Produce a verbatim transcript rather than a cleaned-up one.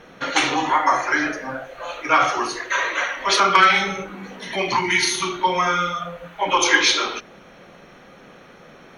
tudo vá para a frente, não é? E dar força. Mas também compromisso com, a, com todos os cristãos.